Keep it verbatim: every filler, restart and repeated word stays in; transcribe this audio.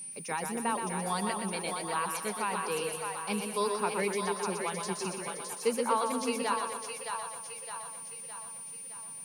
It drives in about one minute and lasts for five days, and full coverage in up to one to two points. Visit olive and june dot com.